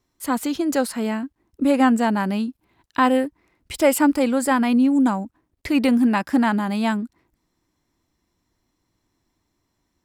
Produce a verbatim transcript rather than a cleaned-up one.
सासे हिनजावसाया भेगान जानानै आरो फिथाइ सामथाइल' जानायनि उनाव थैदों होन्ना खोनानानै आं